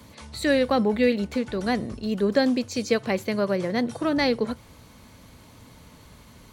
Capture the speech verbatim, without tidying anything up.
수요일과 목요일 이틀 동안 이 노던비치 지역 발생과 관련한 코로나십구 확